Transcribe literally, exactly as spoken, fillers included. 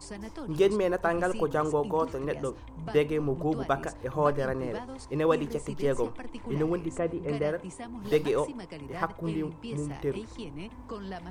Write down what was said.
ngeen me natangal ko jango goto neddo bege mo gobu baka e hoodere nere ene wadi cetti jeegom ene wondi kadi e der bege o e hakkunde mum teru